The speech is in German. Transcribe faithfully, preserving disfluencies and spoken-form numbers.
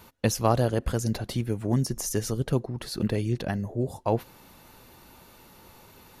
Es war der repräsentative Wohnsitz des Rittergutes und erhielt einen hoch auf